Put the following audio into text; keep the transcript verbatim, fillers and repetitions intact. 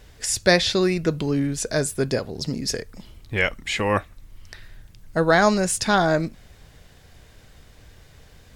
especially the blues as the devil's music. Yeah, sure. Around this time,